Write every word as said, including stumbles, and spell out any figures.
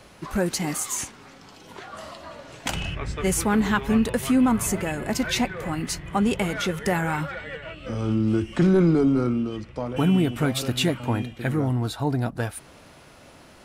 Protests. This one happened a few months ago at a checkpoint on the edge of Deraa. When we approached the checkpoint, everyone was holding up their